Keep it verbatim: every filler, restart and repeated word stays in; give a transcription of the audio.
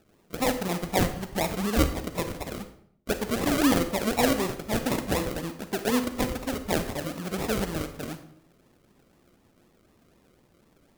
The President decided to the President he didn't want the Secretary, but the decision maker who always the President President is the insophisticated person in the decision making.